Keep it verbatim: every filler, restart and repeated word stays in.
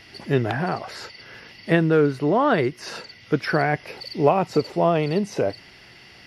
in the house. And those lights attract lots of flying insects.